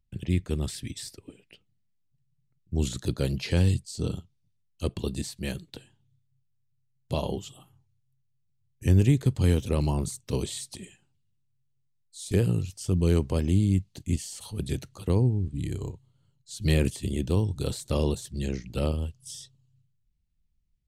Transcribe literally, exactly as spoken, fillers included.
Энрико насвистывают. Музыка кончается, аплодисменты. Пауза. Энрико поет романс Тости. Сердце мое болит, исходит кровью, смерти недолго осталось мне ждать.